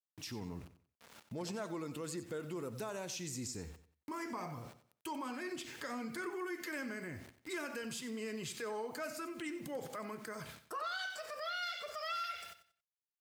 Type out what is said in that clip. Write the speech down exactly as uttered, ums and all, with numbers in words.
niciunul. Moșneagul într-o zi pierdu răbdarea și zise: Mai babă, tu mănânci ca în târgul lui Cremene. Ia dă-mi și mie niște ouă ca să-mi prind pofta măcar.